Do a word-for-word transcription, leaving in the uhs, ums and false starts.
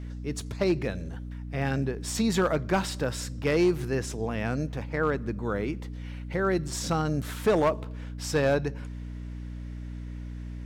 It's pagan. And Caesar Augustus gave this land to Herod the Great. Herod's son Philip said,